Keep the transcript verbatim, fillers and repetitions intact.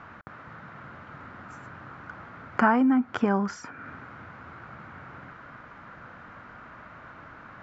тайна келлс